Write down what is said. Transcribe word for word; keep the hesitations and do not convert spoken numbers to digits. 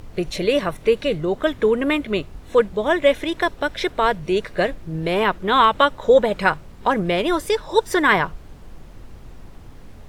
पिछले हफ्ते के लोकल टूर्नामेंट में फुटबॉल रेफरी का पक्षपात देखकर मैं अपना आपा खो बैठा और मैंने उसे खूब सुनाया।